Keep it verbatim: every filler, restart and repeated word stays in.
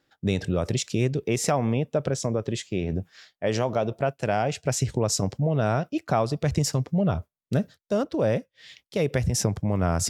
dentro do átrio esquerdo. Esse aumento da pressão do átrio esquerdo é jogado para trás para a circulação pulmonar e causa hipertensão pulmonar, né? Tanto é que a hipertensão pulmonar